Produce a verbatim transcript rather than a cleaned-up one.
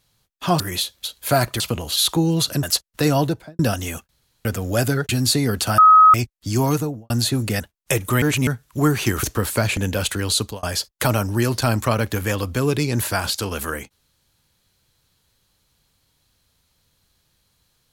Hospitals, factories, hospitals, schools, and it's, they all depend on you. Whether the weather, agency, or time, you're the ones who get. At Grainger, we're here with professional industrial supplies. Count on real-time product availability and fast delivery.